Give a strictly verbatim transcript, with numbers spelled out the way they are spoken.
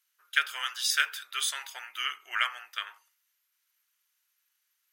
quatre-vingt-dix-sept deux cent trente-deux au Lamentin